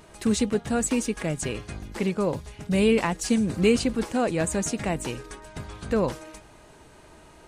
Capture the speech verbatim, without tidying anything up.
두 시부터 세 시까지, 그리고 매일 아침 네 시부터 여섯 시까지, 또